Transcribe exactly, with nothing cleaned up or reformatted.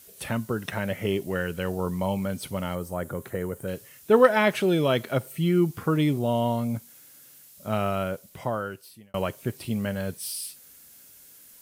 tempered kind of hate where there were moments when I was like okay with it. There were actually like a few pretty long uh, parts, you know, like fifteen minutes